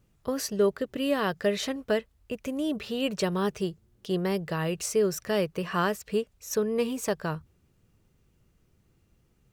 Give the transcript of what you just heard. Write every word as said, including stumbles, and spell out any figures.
उस लोकप्रिय आकर्षण पर इतनी भीड़ जमा थी कि मैं गाइड से उसका इतिहास भी सुन नहीं सका।